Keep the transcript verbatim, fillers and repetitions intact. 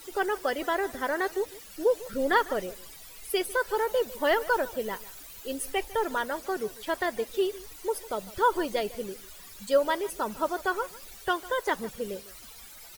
କନ କରିବାର ଧାରଣାକୁ ମୁଁ ଘୃଣା କରେ। ଶେଷ ଥରଟି ଭୟଙ୍କର ଥିଲା। ଇନ୍ସପେକ୍ଟର ମାନଙ୍କ ରୁକ୍ଷତା ଦେଖି ମୁଁ ସ୍ତବ୍ଧ ହୋଇଯାଇଥିଲି, ଯେଉଁମାନେ ସମ୍ଭବତଃ ଟଙ୍କା ଚାହୁଁଥିଲେ।